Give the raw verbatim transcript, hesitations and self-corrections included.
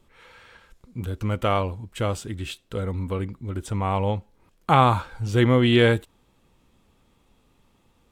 death metal občas, i když to je jenom veli, velice málo. A zajímavý je,